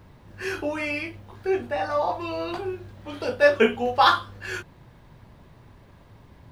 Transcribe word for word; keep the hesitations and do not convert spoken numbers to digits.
อุ้ยตื่นเต้นแล้วอ่ะมึงมึงตื่นเต้นเหมือนกูปะ